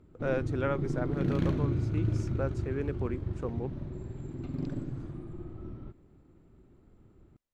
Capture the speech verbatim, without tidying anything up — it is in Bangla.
ছেলেরাও গেছে, আমি হয়তো তখন সিক্স বা সেভেনে পড়ি সম্ভব।